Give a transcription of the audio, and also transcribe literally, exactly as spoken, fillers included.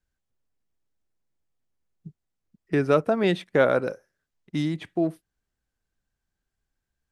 Exatamente, cara. E, tipo,